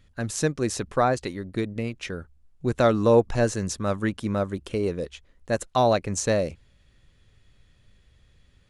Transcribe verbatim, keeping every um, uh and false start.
I'm simply surprised at your good nature. With our low peasants, Mavriki Mavrikeyevich, that's all I can say.